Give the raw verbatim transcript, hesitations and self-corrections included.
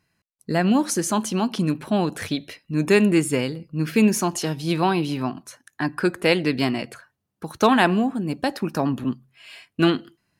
L'amour, ce sentiment qui nous prend aux tripes, nous donne des ailes, nous fait nous sentir vivants et vivantes. Un cocktail de bien-être. Pourtant, l'amour n'est pas tout le temps bon. Non,